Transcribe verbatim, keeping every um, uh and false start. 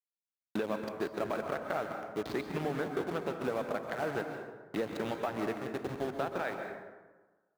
levar trabalho para casa. Eu sei que no momento que eu começasse a levar para casa, ia ser uma barreira que não tem como voltar atrás.